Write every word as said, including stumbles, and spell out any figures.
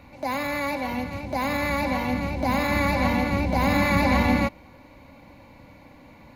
Saturn, Saturn, Saturn, Saturn.